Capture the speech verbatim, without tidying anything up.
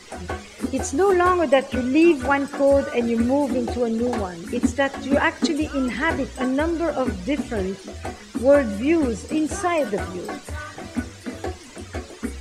It's no longer that you leave one code and you move into a new one. It's that you actually inhabit a number of different worldviews inside of you.